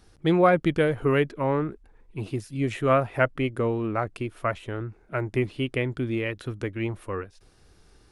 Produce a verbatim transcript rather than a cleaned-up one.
Meanwhile, Peter hurried on in his usual happy-go-lucky fashion until he came to the edge of the Green Forest.